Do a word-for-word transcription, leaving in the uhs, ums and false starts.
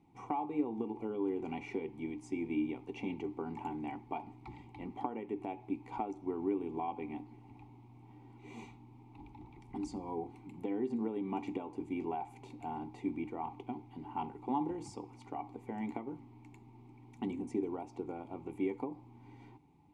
probably a little earlier than I should. You would see the, you know, the change of burn time there, but in part I did that because we're really lobbing it. And so there isn't really much delta V left uh, to be dropped. Oh, and one hundred kilometers, so let's drop the fairing cover. And you can see the rest of the, of the vehicle.